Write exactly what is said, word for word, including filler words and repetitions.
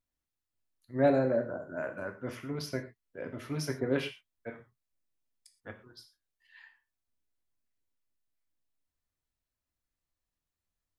لا لا لا لا لا, لا. بفلوسك بفلوسك يا باشا. بفلوسك.